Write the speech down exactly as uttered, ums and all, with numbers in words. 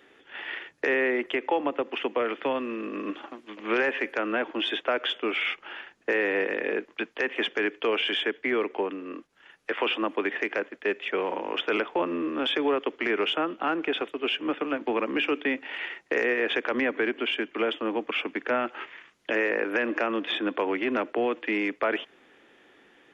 ε, και κόμματα που στο παρελθόν βρέθηκαν να έχουν στις τάξεις τους ε, τέτοιες περιπτώσεις επίορκων, εφόσον αποδειχθεί κάτι τέτοιο, στελεχών, σίγουρα το πλήρωσαν. Αν και σε αυτό το σημείο θέλω να υπογραμμίσω ότι ε, σε καμία περίπτωση, τουλάχιστον εγώ προσωπικά, ε, δεν κάνω τη συνεπαγωγή να πω ότι υπάρχει